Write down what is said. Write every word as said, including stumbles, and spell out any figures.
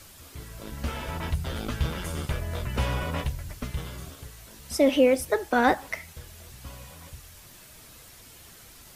So here's the book.